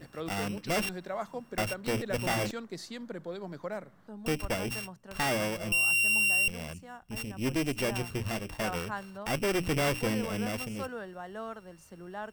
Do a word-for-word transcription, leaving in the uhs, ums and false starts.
Es producto de muchos años de trabajo, pero también de la convicción que siempre podemos mejorar. Es muy importante mostrar que cuando hacemos la denuncia hay una policía trabajando que, bueno, no solo el valor del celular